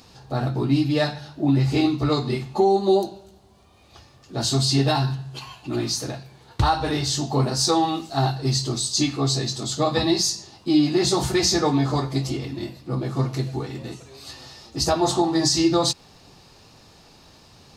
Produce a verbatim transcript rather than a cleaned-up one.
para Bolivia un ejemplo de cómo la sociedad nuestra abre su corazón a estos chicos, a estos jóvenes, y les ofrece lo mejor que tiene, lo mejor que puede. Estamos convencidos